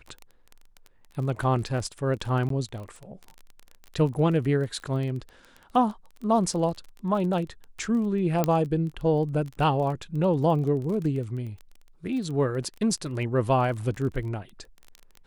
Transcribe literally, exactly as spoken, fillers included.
wept, and the contest for a time was doubtful, till Guinevere exclaimed, "Ah, Launcelot, my knight, truly have I been told that thou art no longer worthy of me." These words instantly revived the drooping knight.